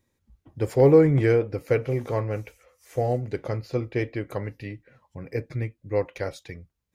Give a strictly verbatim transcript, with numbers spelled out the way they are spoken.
The following year the federal government formed the Consultative Committee on Ethnic Broadcasting.